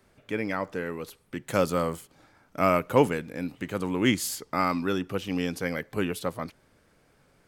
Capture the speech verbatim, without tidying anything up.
getting out there was because of uh, COVID and because of Luis um, really pushing me and saying, like, put your stuff on.